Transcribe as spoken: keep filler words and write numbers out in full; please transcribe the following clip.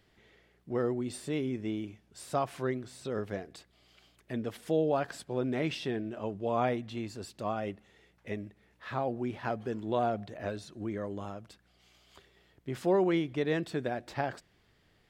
where we see the suffering servant and the full explanation of why Jesus died and how we have been loved as we are loved. Before we get into that text,